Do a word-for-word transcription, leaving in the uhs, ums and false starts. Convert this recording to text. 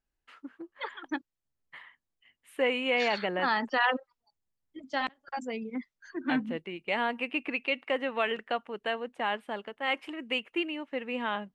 सही है या गलत? हाँ, चार। चार का सही है। अच्छा ठीक है, हाँ, क्योंकि क्रिकेट का जो वर्ल्ड कप होता है वो चार साल का था। एक्चुअली देखती नहीं हूँ, फिर भी हाँ,